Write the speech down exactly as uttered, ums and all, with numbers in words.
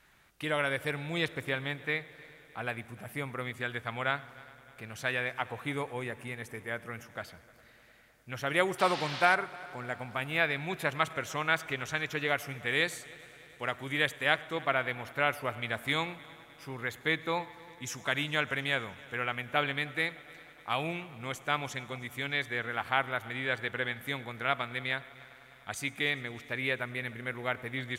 Quiero agradecer muy especialmente a la Diputación Provincial de Zamora que nos haya acogido hoy aquí en este teatro en su casa. Nos habría gustado contar con la compañía de muchas más personas que nos han hecho llegar su interés por acudir a este acto para demostrar su admiración, su respeto y su cariño al premiado, pero lamentablemente aún no estamos en condiciones de relajar las medidas de prevención contra la pandemia, así que me gustaría también en primer lugar pedir disculpas